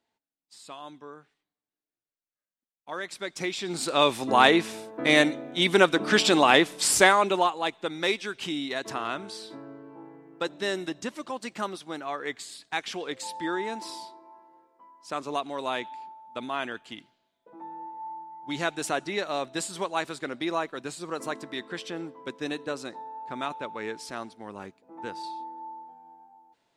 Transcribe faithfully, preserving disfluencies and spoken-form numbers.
somber. Our expectations of life and even of the Christian life sound a lot like the major key at times, but then the difficulty comes when our ex- actual experience sounds a lot more like the minor key. We have this idea of this is what life is going to be like, or this is what it's like to be a Christian, but then it doesn't come out that way. It sounds more like this.